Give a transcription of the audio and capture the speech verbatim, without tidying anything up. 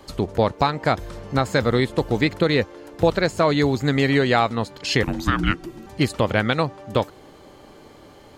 Port Panka na severoistoku Viktorije potresao je uznemirio javnost širom zemlje. Istovremeno, dok